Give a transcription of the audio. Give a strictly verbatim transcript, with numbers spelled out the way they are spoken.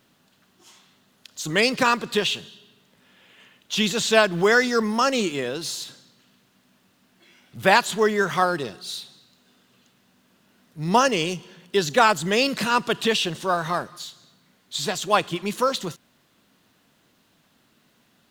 It's the main competition. Jesus said, where your money is, that's where your heart is. Money is God's main competition for our hearts. He says, that's why, keep me first with